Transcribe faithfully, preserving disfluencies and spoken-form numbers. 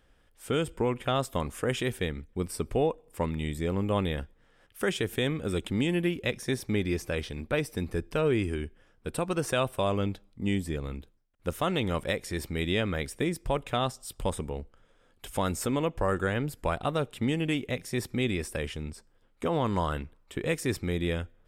First broadcast on Fresh F M with support from New Zealand On Air. Fresh F M is a community access media station based in Te Tauihu, the top of the South Island, New Zealand. The funding of Access Media makes these podcasts possible. To find similar programs by other community access media stations, go online to access media